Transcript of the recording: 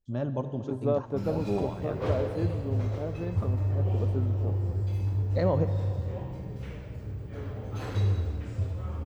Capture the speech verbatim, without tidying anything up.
شمال برضو مش هتنجح بالظبط، في تاخد الموضوع كورسات يعني. بقى سيلز ومش عارف ايه، انت مستحيل تبقى سيلز شاطر. يعني ما هو